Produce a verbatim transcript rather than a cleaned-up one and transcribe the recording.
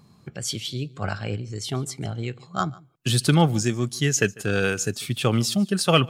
le Pacifique pour la réalisation de ces merveilleux programmes. Justement, vous évoquiez cette, euh, cette future mission. Quel sera le